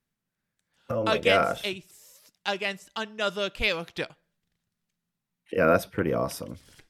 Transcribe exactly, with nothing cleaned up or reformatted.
Oh my against gosh. a against another character. Yeah, that's pretty awesome.